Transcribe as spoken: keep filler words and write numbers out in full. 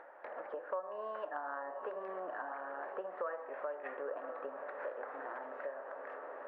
Okay, for me, uh, think uh, think twice before you do anything. That is my answer.